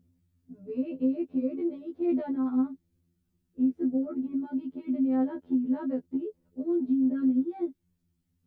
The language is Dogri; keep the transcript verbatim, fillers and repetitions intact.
में एह् खेढ नेईं खेढा ना आं। इस बोर्ड गेमा गी खेढने आह्ला खीरला व्यक्ति हून जींदा नेईं ऐ।